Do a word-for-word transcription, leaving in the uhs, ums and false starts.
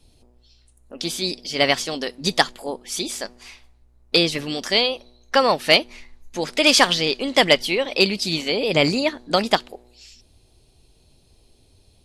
Donc ici, j'ai la version de Guitar Pro six, et je vais vous montrer comment on fait pour télécharger une tablature et l'utiliser et la lire dans Guitar Pro.